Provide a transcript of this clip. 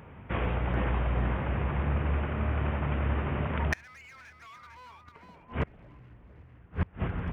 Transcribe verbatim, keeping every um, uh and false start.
Enemy units on the move.